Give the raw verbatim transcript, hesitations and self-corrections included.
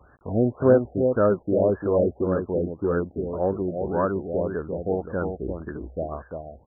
home friends starts the isolation of Lake George and all the water water the whole country to the south.